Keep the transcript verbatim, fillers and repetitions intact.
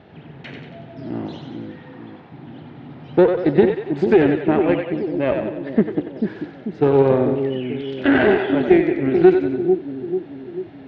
Well, it did spin. It's not like that one. So, uh, I think it resisted.